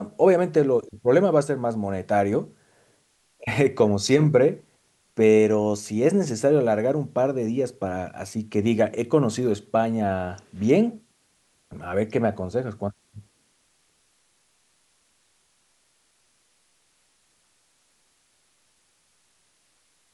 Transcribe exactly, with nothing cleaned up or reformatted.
Obviamente lo- el problema va a ser más monetario, como siempre, pero si es necesario alargar un par de días para así que diga, he conocido España bien, a ver qué me aconsejas. ¿Cuánto?